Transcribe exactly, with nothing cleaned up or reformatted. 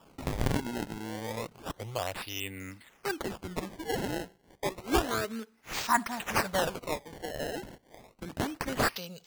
Ich bin Martin. Und ich bin Lucy. Und wir haben fantastische Werbung. Und endlich stehen